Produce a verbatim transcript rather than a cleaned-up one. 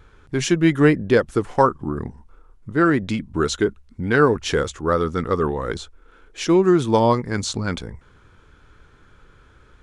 There should be great depth of heart room, very deep brisket, narrow chest rather than otherwise, shoulders long and slanting.